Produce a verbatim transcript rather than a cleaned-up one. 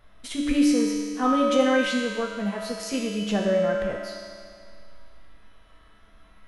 Two pieces, how many generations of workmen have succeeded each other in our pits?